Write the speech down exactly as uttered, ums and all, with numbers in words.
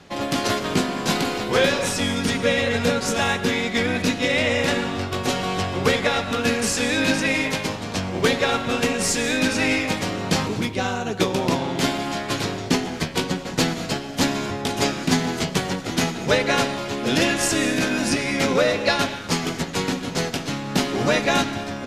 Well, Susie, baby, looks like we're good together. Wake up, little Susie. Wake up, little Susie. We gotta go home. Wake up, little Susie. Wake up. Wake up.